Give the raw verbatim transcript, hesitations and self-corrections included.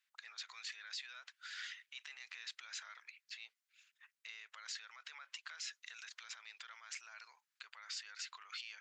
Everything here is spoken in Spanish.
que no se considera ciudad, y tenía que desplazarme, ¿sí? Eh, para estudiar matemáticas el desplazamiento era más largo que para estudiar psicología.